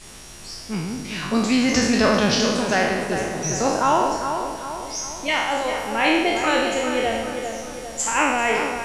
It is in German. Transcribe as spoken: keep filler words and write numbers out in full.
Und wie sieht es mit der Unterstützung seitens des Professors aus? Ja, also mein Betreuer bietet mir dann zahlreiche